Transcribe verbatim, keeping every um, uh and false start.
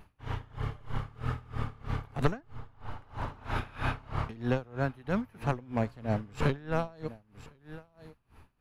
Adını? İlla rölantide mi tutalım makinemizi? İlla yok.